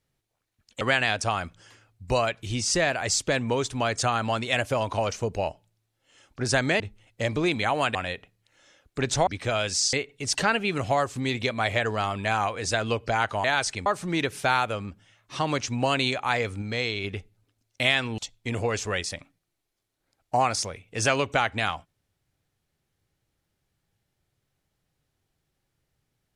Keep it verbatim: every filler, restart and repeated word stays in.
I ran out of time, but he said, I spend most of my time on the N F L and college football. But as I mentioned, and believe me, I wanted on it, but it's hard because it, it's kind of even hard for me to get my head around now as I look back on asking. It's hard for me to fathom how much money I have made and in horse racing. Honestly, as I look back now.